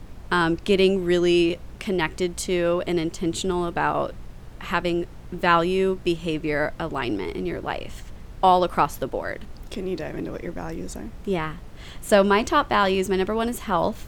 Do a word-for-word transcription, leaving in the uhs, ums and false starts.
um, getting really connected to and intentional about having value behavior alignment in your life all across the board. Can you dive into what your values are? Yeah. So my top values, my number one is health.